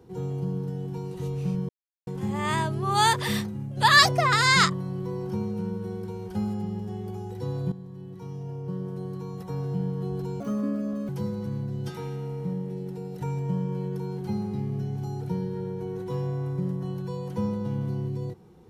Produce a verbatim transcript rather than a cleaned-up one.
ああ、もうバカ。